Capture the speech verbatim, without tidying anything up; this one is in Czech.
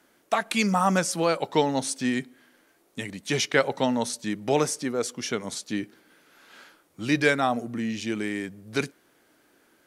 Taky máme svoje okolnosti, někdy těžké okolnosti, bolestivé zkušenosti. Lidé nám ublížili, drt...